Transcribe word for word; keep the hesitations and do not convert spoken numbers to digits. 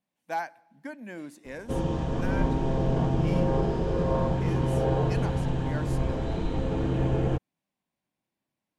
That good news is that He is in us. We are sealed.